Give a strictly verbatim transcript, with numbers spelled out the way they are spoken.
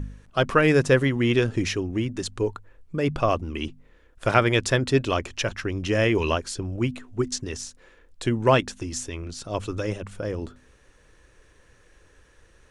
I pray that every reader who shall read this book may pardon me for having attempted, like a chattering jay or like some weak witness, to write these things after they had failed.